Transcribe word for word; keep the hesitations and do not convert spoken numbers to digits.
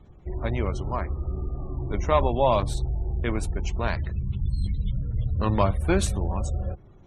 I knew I was awake. The trouble was, it was pitch black. And my first thought